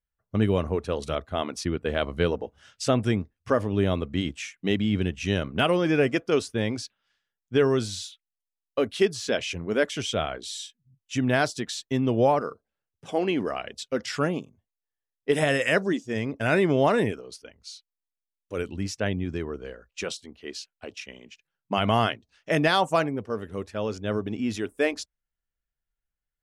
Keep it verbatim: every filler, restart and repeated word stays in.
Let me go on hotels dot com and see what they have available. Something preferably on the beach, maybe even a gym. Not only did I get those things, there was a kids session with exercise, gymnastics in the water, pony rides, a train. It had everything, and I didn't even want any of those things. But at least I knew they were there, just in case I changed my mind. And now finding the perfect hotel has never been easier, thanks